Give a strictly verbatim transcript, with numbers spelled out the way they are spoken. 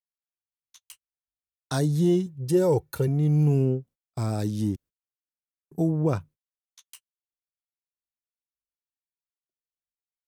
Ayé jẹ́ ọ̀kan nínú ààyè ó wà